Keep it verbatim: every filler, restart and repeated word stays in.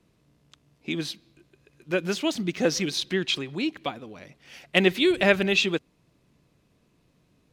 He was, th- this wasn't because he was spiritually weak, by the way. And if you have an issue with